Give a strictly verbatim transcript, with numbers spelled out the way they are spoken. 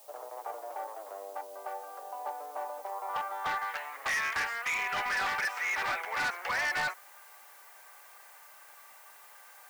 El destino me ha ofrecido algunas buenas.